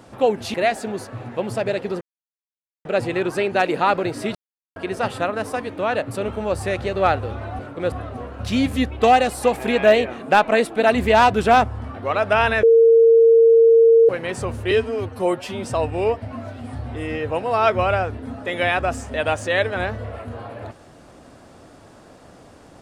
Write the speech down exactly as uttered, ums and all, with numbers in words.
Coutinho, crescimos. Vamos saber aqui dos brasileiros em Daly Harbour, em Sydney, o que eles acharam dessa vitória. Começando com você aqui, Eduardo. Come... Que vitória sofrida, hein? Dá pra respirar aliviado já? Agora dá, né? Foi meio sofrido, o Coutinho salvou. E vamos lá, agora tem ganhado, é da Sérvia, né?